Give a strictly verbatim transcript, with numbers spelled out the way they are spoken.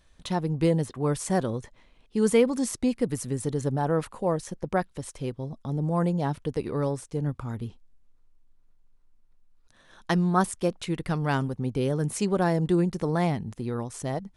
Having been, as it were, settled, he was able to speak of his visit as a matter of course at the breakfast table on the morning after the Earl's dinner party. "I must get you to come round with me, Dale, and see what I am doing to the land," the Earl said.